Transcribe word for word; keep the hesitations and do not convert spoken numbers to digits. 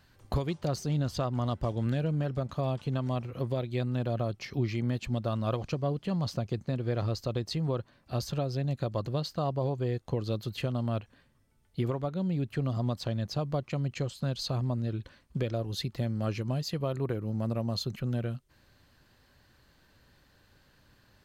Covid տասնինը սահմանափակումները Մելբուրն քաղաքին համար վարգյաններ առաջ ուժի մեջ մտան առողջապահության մասնագետներ վերահաստատեցին, որ AstraZeneca պատվաստը ապահով է գործածության համար։ Եվրոպական միությունը համաձայնեցավ պատժամիջոցներ սահմանել Բելարուսի թեմ այժմ այս եւ այլ ուրերու մանրամասնությունները։